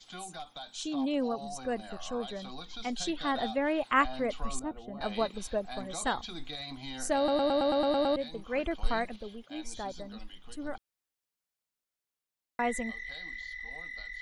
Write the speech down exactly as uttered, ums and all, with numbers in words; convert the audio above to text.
She knew what was good for children, and she had a very accurate perception of what was good for herself. So, the greater part of the weekly stipend to her rising